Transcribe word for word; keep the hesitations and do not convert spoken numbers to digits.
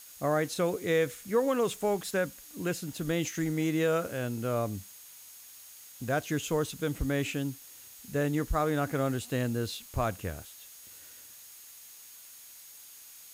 All right, so if you're one of those folks that listen to mainstream media and um, that's your source of information, then you're probably not going to understand this podcast.